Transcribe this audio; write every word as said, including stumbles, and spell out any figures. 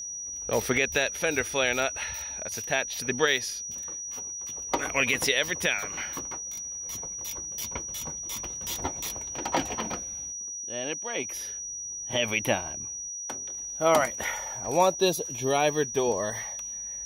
Don't forget that fender flare nut. That's attached to the brace. That one gets you every time. And it breaks every time. All right, I want this driver door